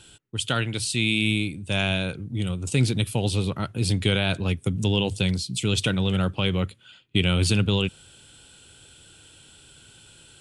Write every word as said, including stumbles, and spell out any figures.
We're starting to see that, you know, the things that Nick Foles is, isn't good at, like the, the little things, it's really starting to limit our playbook. You know, his inability